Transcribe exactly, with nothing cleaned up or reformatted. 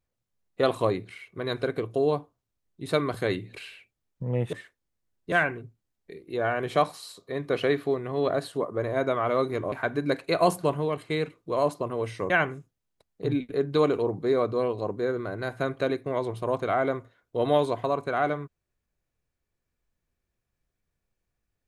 هي الخير، من يمتلك القوة يسمى خير. ماشي. يعني يعني شخص انت شايفه ان هو اسوأ بني ادم على وجه الارض يحدد لك ايه اصلا هو الخير وايه اصلا هو الشر. يعني ال- الدول الاوروبيه والدول الغربيه بما انها تمتلك معظم ثروات العالم ومعظم حضاره العالم،